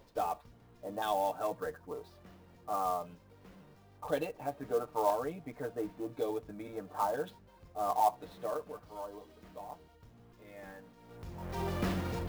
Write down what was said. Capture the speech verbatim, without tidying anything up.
stops, and now all hell breaks loose. Um, credit has to go to Ferrari because they did go with the medium tires uh, off the start, where Ferrari went with the soft. And